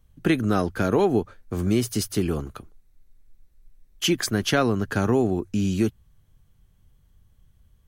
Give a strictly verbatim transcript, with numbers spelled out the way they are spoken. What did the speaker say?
пригнал корову вместе с теленком. Чик сначала на корову и ее